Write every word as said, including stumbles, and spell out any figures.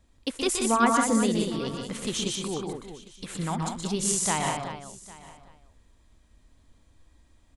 If this rises immediately, the fish is good. If not, it is stale.